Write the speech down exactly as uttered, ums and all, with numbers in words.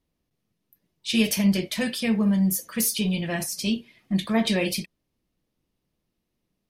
She attended Tokyo Women's Christian University and graduated